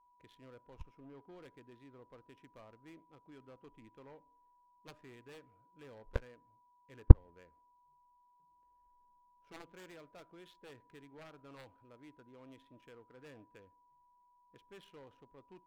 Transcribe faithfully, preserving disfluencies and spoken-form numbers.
che il Signore ha posto sul mio cuore e che desidero parteciparvi, a cui ho dato titolo La fede, le opere e le prove. Sono tre realtà queste che riguardano la vita di ogni sincero credente e spesso, soprattutto